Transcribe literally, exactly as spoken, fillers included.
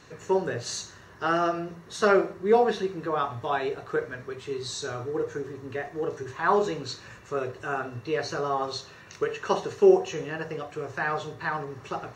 from this. Um, so we obviously can go out and buy equipment which is uh, waterproof. You can get waterproof housings for um, D S L Rs which cost a fortune, anything up to a thousand pound